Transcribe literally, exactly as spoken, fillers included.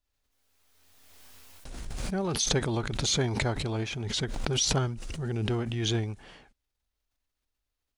Now let's take a look at the same calculation, except this time we're going to do it using